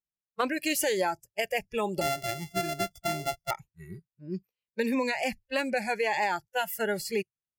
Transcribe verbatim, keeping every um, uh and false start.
Man brukar ju säga att ett äpple om dagen. Mm. Mm. Men hur många äpplen behöver jag äta för att slippa